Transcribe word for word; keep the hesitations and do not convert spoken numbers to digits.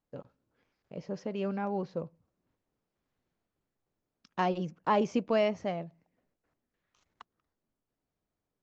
Eso sería un abuso. Ahí, ahí sí puede ser.